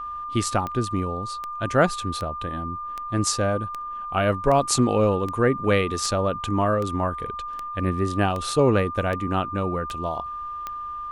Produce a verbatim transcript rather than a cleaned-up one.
He stopped his mules, addressed himself to him, and said, "I have brought some oil a great way to sell at tomorrow's market, and it is now so late that I do not know where to loft."